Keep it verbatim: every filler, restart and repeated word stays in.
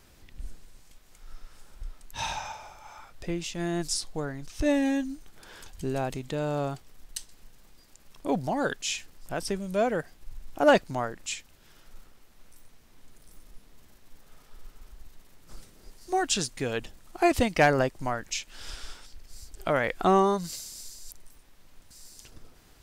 Patience, wearing thin, la-di-da. Oh, March. That's even better. I like March. March is good. I think I like March. Alright, um...